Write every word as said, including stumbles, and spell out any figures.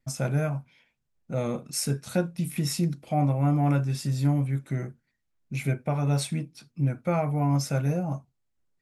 salaire, euh, c'est très difficile de prendre vraiment la décision vu que je vais par la suite ne pas avoir un salaire